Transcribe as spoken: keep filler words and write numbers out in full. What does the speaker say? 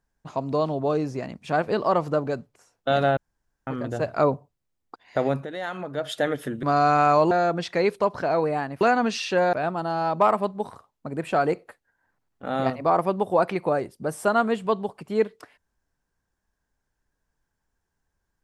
حمضان وبايظ، يعني مش عارف ايه القرف ده بجد. لا لا يعني لا يا عم كان ده. سيء قوي. طب وانت ليه يا عم ما تجربش تعمل في البيت؟ ما والله مش كيف طبخ قوي يعني، والله انا مش فاهم، انا بعرف اطبخ ما اكدبش عليك. يعني اه. بعرف اطبخ واكلي كويس، بس انا مش بطبخ كتير.